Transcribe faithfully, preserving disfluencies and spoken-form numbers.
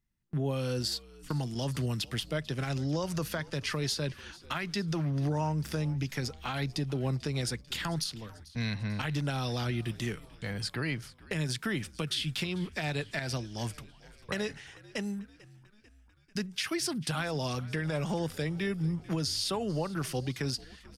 was from a loved one's perspective. And I love the fact that Troy said, I did the wrong thing because I did the one thing as a counselor mm-hmm. I did not allow you to do. And it's grief. And it's grief. But she came at it as a loved one. Right. And it and the choice of dialogue during that whole thing, dude, was so wonderful because